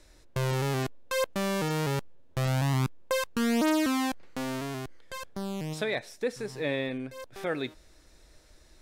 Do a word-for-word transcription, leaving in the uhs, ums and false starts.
So yes, this is in fairly